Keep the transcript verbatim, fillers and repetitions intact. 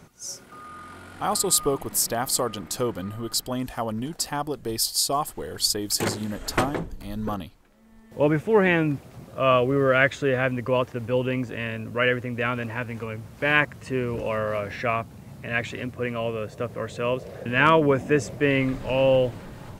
I also spoke with Staff Sergeant Tobin, who explained how a new tablet-based software saves his unit time and money. Well, beforehand, uh, we were actually having to go out to the buildings and write everything down, then having going back to our uh, shop and actually inputting all the stuff ourselves. Now with this being all